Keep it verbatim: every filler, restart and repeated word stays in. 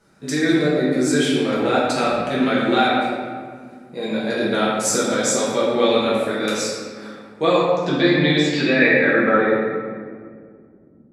Dude let me position my laptop in my lap, and I did not set myself up well enough for this. Well, the big news today, everybody.